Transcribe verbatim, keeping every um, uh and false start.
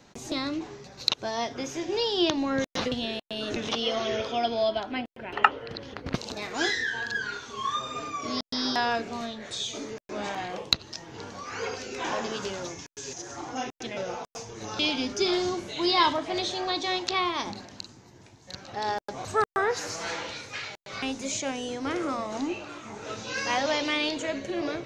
him, but this is me, and we're doing a video recordable about Minecraft. Now, we are going to, uh, what do we do? What do we do? Do, do, do. Well, yeah, we're finishing my giant cat. Uh, first, I need to show you my home. By the way, my name's Red Puma.